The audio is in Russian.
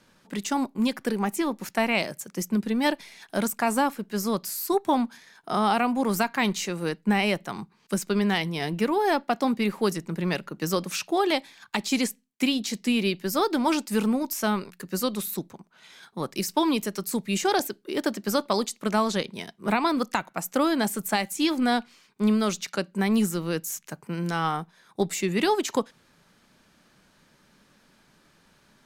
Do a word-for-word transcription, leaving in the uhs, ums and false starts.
Причем некоторые мотивы повторяются. То есть, например, рассказав эпизод с супом, Арамбуру заканчивает на этом воспоминания героя, потом переходит, например, к эпизоду в школе, а через три-четыре эпизода может вернуться к эпизоду с супом. Вот, и вспомнить этот суп еще раз, и этот эпизод получит продолжение. Роман вот так построен, ассоциативно, немножечко нанизывается так на общую веревочку.